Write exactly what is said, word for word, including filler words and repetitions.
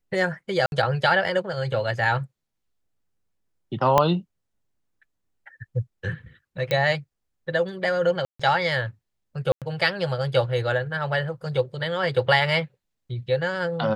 Thế, thế giờ ông chọn chó đáp án đúng là con chuột là sao? Thì thôi. Ok, thế đúng đáp án đúng là con chó nha. Con chuột cũng cắn nhưng mà con chuột thì gọi là nó không phải con chuột tôi đang nói là chuột lang ấy, thì kiểu nó Ờ,